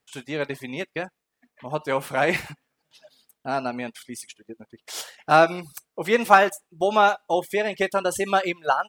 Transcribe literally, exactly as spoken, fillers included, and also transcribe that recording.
studieren definiert, gell? Man hat ja auch frei. Ah, nein, wir haben fließig studiert natürlich. Ähm, auf jeden Fall, wo wir auf Ferien gehabt haben, da sind wir im Land